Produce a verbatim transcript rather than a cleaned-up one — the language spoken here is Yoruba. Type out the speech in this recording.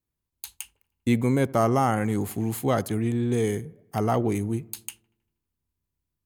Igun mẹ́ta láàrin òfurufú àti orílẹ̀ aláwọ̀ ewé.